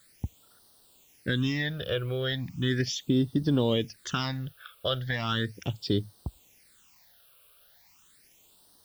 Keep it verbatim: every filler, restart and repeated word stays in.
Yn un er mwyn neu ddysgu hyd yn oed tan ond fe aeth ati.